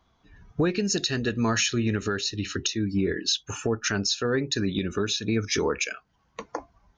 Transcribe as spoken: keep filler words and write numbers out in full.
Wiggins attended Marshall University for two years, before transferring to the University of Georgia.